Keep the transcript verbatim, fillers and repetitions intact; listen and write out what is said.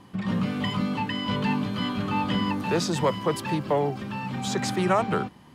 This is what puts people six feet under.